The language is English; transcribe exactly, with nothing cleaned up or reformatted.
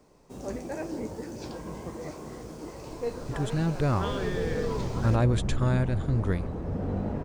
It was now dark, and I was tired and hungry.